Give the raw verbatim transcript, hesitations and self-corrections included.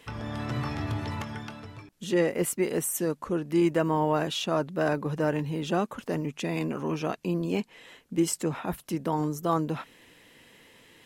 جه اس بی اس کردی دما و شاد به گهدارن هیجا کردن نوچین روژا اینیه بیست و هفتی دانزدان دو